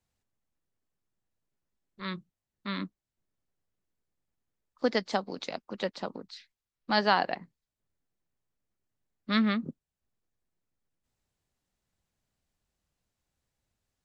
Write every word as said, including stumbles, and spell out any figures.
हम्म। हम्म। कुछ अच्छा पूछे, आप कुछ अच्छा पूछे। मजा आ रहा है। हम्म। हम्म।